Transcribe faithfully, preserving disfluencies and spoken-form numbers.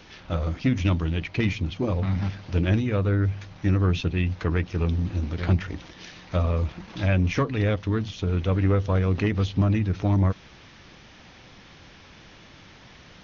a huge number in education as well, mm-hmm. than any other university curriculum in the yeah. country. Uh, and shortly afterwards, uh, W F I L gave us money to form our